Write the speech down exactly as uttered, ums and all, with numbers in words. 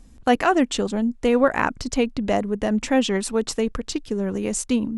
Like other children, they were apt to take to bed with them treasures which they particularly esteemed.